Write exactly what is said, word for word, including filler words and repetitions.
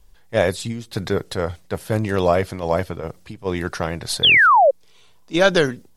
Yeah, it's used to de- to defend your life and the life of the people you're trying to save. The other